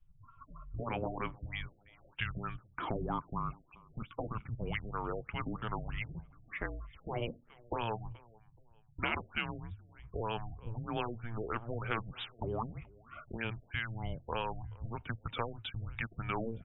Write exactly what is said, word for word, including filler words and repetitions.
what a lot of we students, co-workers, there's other people we interact with are going to read. So, well, um, that is, um, realizing that everyone has a story, and to, um, not take the time to get to know